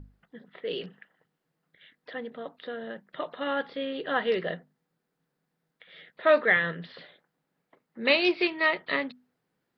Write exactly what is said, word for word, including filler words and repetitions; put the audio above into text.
Let's see. Tiny Pop, uh, Pop Party. Oh, here we go. Programs. Amazing Night and